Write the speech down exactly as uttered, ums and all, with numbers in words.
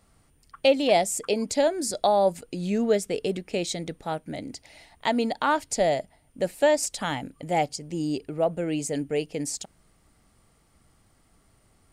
Elias, in terms of you as the education department, I mean, after the first time that the robberies and break-ins started,